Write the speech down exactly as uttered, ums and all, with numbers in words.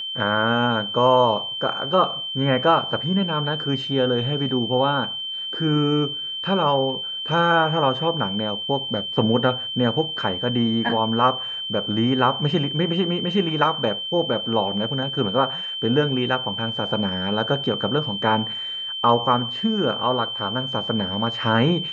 อ่าก็ก็ก็ยังไงก็แต่พี่แนะนำนะคือเชียร์เลยให้ไปดูเพราะว่าคือถ้าเราถ้าถ้าเราชอบหนังแนวพวกแบบสมมตินะแนวพวกไขคดีความลับแบบลี้ลับไม่ใช่ลี้ไม่ไม่ใช่ไม่ไม่ใช่ลี้ลับแบบพวกแบบหลอนนะพวกนั้นคือเหมือนกับว่าเป็นเรื่องลี้ลับของทางศาสนาแล้วก็เกี่ยวกับเรื่องของการเอาความเชื่อเอาหลักฐานทางศาสนามาใช้